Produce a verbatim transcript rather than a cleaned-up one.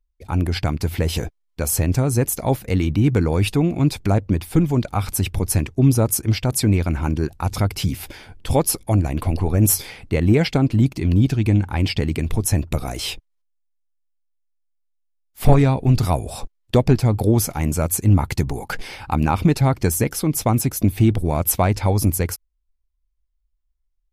Die angestammte Fläche. Das Center setzt auf L E D-Beleuchtung und bleibt mit fünfundachtzig Prozent Umsatz im stationären Handel attraktiv, trotz Online-Konkurrenz. Der Leerstand liegt im niedrigen einstelligen Prozentbereich. Feuer und Rauch. Doppelter Großeinsatz in Magdeburg. Am Nachmittag des sechsundzwanzigsten Februar zweitausendsechs